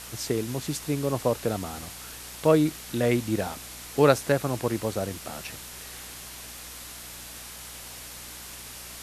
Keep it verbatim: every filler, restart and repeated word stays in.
Anselmo si stringono forte la mano. Poi lei dirà: ora Stefano può riposare in pace.